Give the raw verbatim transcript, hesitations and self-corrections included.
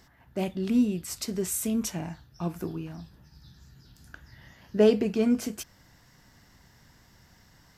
that leads to the center of the wheel. They begin to